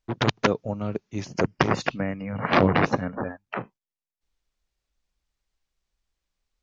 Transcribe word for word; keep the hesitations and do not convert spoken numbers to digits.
The vote of the owner is the best manure for his land.